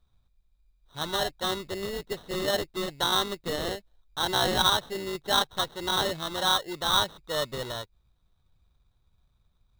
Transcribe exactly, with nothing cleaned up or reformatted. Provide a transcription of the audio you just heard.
हमर कंपनी के शेयर के दाम के अनायास नीचा खसनाय हमरा उदास क देलक।